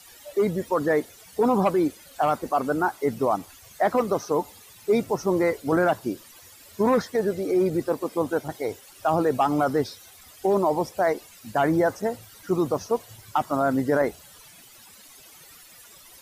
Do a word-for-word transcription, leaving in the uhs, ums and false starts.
এই বিপর্যয় কোনোভাবেই এড়াতে পারবেন না এরদোয়ান। এখন দর্শক, এই প্রসঙ্গে বলে রাখি, তুরস্কে যদি এই বিতর্ক চলতে থাকে তাহলে বাংলাদেশ কোন অবস্থায় দাঁড়িয়ে আছে শুধু দর্শক আপনারা নিজেরাই